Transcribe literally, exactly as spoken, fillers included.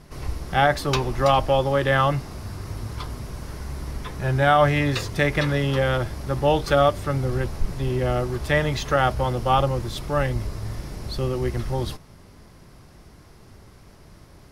axle will drop all the way down. And now he's taken the uh, the bolts out from the re the uh, retaining strap on the bottom of the spring, so that we can pull.